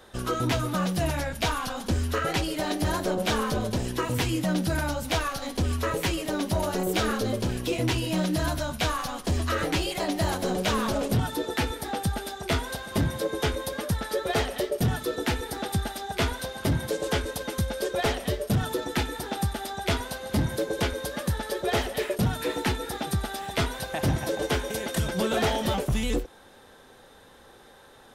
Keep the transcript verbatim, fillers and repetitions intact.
I'm on my third bottle, I need another bottle. I see them girls wildin', I see them boys smiling. Give me another bottle, I need another bottle. Well, I'm on my fifth.